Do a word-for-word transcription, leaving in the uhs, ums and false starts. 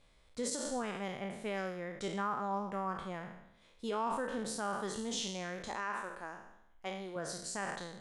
Disappointment and failure did not long daunt him. He offered himself as missionary to Africa, and he was accepted.